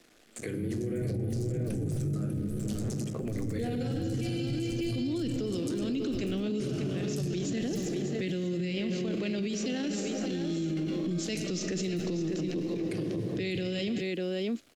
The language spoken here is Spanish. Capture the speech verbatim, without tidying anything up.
Carnívora, omnívora o estatal. Como lo vean. Como de todo. Lo único que no me gusta comer son vísceras, pero de ahí en fuera, bueno, vísceras y insectos casi no como tampoco. Pero de ahí en, pero de ahí en